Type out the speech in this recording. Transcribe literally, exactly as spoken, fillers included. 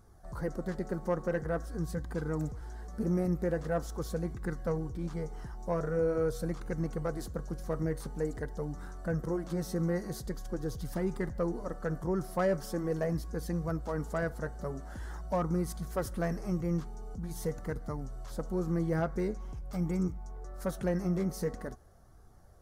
Hypothetical for paragraphs insert कर रहा हूँ, फिर मैं इन पैराग्राफ्स को सेलेक्ट करता हूँ, ठीक है, और सेलेक्ट करने के बाद इस पर कुछ फॉर्मेट्स अप्लाई करता हूँ। कंट्रोल के से मैं इस टेक्स्ट को जस्टिफाई करता हूँ और कंट्रोल फाइव से मैं line spacing one point five रखता हूँ और मैं इसकी फर्स्ट लाइन इंडेंट भी सेट करता हूँ। सपोज मैं यहाँ पे indent first line indent set करता हूँ।